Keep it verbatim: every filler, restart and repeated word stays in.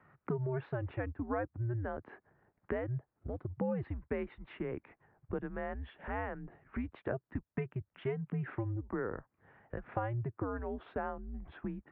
Got more sunshine to ripen the nut. Then, not a boy's impatient shake, but a man's hand reached up to pick it gently from the burr, and find the kernel sound and sweet,